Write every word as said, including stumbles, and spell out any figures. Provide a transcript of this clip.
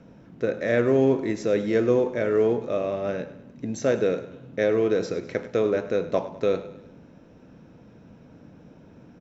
the arrow is a yellow arrow uh, inside the arrow there's a capital letter doctor.